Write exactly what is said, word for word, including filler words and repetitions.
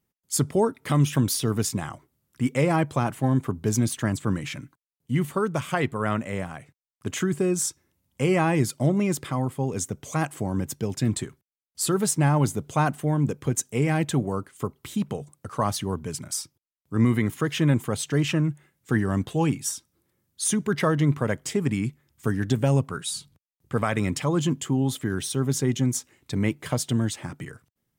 Support comes from ServiceNow, the A I platform for business transformation. You've heard the hype around A I. The truth is, A I is only as powerful as the platform it's built into. ServiceNow is the platform that puts A I to work for people across your business, removing friction and frustration for your employees, supercharging productivity for your developers, providing intelligent tools for your service agents to make customers happier.